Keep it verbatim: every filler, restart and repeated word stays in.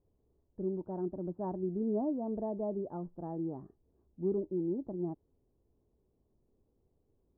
terumbu karang terbesar di dunia yang berada di Australia. Burung ini ternyata